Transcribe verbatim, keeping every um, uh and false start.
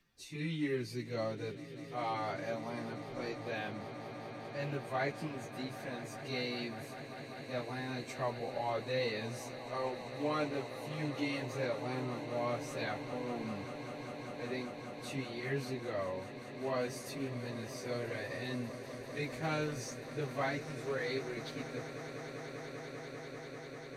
two years ago that uh, Atlanta played them, and the Vikings defense gave Atlanta trouble all day. It's uh, one of the few games that Atlanta lost at home, I think two years ago, was to Minnesota. And because the Vikings were able to keep the